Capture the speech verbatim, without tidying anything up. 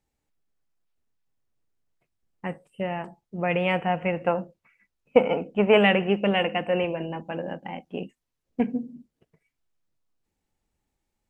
अच्छा, बढ़िया था फिर तो। किसी लड़की को लड़का तो नहीं बनना पड़ता था एटलीस्ट।